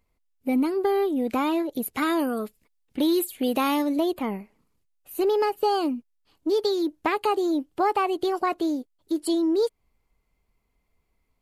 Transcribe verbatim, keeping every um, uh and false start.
The number you dial is power off. Please redial later. すみません。你的巴卡的拨打的电话的已经密。